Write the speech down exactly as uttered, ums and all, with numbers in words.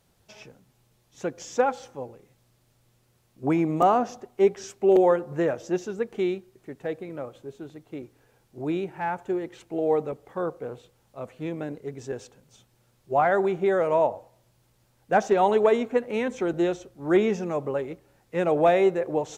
successfully, we must explore this. This is the key. If you're taking notes, this is the key. We have to explore the purpose of human existence. Why are we here at all? That's the only way you can answer this reasonably in a way that will